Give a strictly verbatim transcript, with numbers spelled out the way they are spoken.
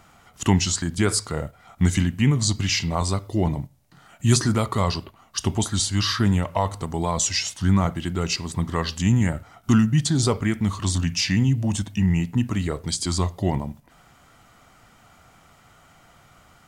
в том числе детская, на Филиппинах запрещена законом. Если докажут, что после совершения акта была осуществлена передача вознаграждения, то любитель запретных развлечений будет иметь неприятности с законом.